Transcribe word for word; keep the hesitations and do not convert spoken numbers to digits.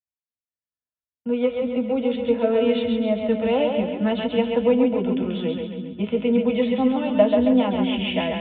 Но если ты будешь, ты говоришь мне все про этих, значит, я с тобой не буду дружить. Если ты не будешь со мной, даже меня защищать.